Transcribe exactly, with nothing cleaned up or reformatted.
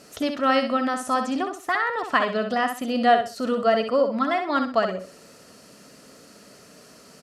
यसले प्रयोग गर्न सजिलो सानो फाइबर ग्लास सिलिन्डर सुरु गरेको मलाई मन पर्यो।